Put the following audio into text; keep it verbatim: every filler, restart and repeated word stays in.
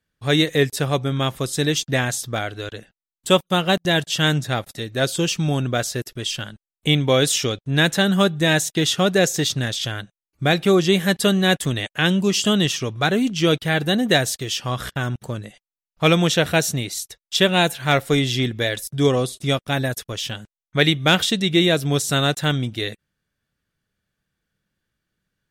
های التهاب مفاصلش دست برداره تا فقط در چند هفته دستاش منبسط بشن. این باعث شد نه تنها دستکش ها دستش نشن، بلکه اوجی حتی نتونه انگشتانش رو برای جا کردن دستکش ها خم کنه. حالا مشخص نیست چقدر حرفای ژیلبرت درست یا غلط باشن، ولی بخش دیگه ای از مستند هم میگه